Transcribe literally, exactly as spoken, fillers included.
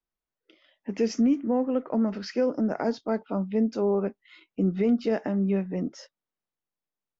Het is niet mogelijk om een verschil in de uitspraak van vind te horen in vind je en je vindt.